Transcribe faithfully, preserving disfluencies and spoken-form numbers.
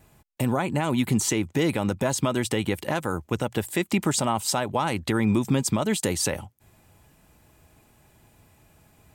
And right now, you can save big on the best Mother's Day gift ever with up to fifty percent off site-wide during Movement's Mother's Day sale.